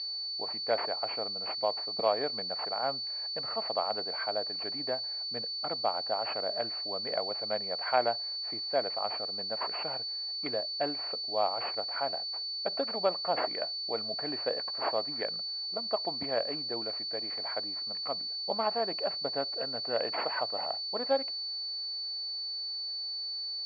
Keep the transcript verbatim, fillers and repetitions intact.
وفي التاسع عشر من شباط فبراير من نفس العام انخفض عدد الحالات الجديدة من أربعة عشر ألف ومئة وثمانية حالة في الثالث عشر من نفس الشهر إلى ألف وعشرة حالات. التجربة القاسية والمكلفة اقتصاديا لم تقم بها أي دولة في التاريخ الحديث من قبل، ومع ذلك أثبتت النتائج صحتها. ولذلك